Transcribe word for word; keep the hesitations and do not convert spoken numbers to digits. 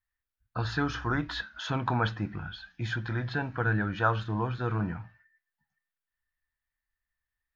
Els seus fruits són comestibles i s'utilitzen per alleujar els dolors de ronyó.